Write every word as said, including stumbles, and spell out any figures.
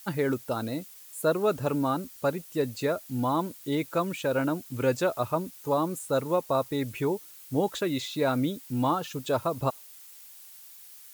ಹೇಳುತ್ತಾನೆ, ಸರ್ವಧರ್ಮಾನ್ ಪರಿತ್ಯಜ್ಯ ಮಾಂ ಏಕಂ ಶರಣಂ ವ್ರಜ ಅಹಂ ತ್ವಾಂ ಸರ್ವ ಪಾಪೇಭ್ಯೋ ಮೋಕ್ಷಯಿಷ್ಯಾಮಿ ಮಾ ಶುಚಃ ಭ